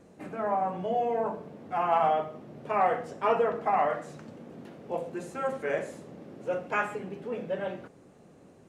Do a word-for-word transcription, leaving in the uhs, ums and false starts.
There are more uh, parts, other parts of the surface that pass in between. Then I